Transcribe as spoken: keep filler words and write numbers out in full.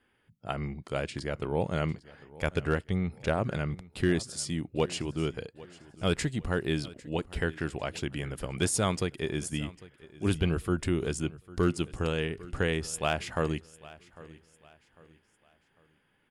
I'm glad she's got the role, and I'm got the directing job, and I'm curious to see what she will do with it. Now, the tricky part is what characters will actually be in the film. This sounds like it is the what has been referred to as the Birds of Prey, prey slash Harley